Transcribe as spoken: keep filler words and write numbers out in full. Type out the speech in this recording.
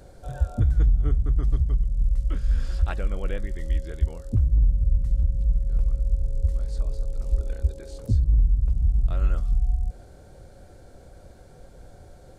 I don't know what anything means anymore. I saw something over there in the distance. I don't know.